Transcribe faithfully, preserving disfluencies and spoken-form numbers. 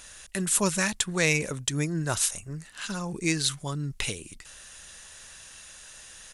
And for that way of doing nothing, how is one paid?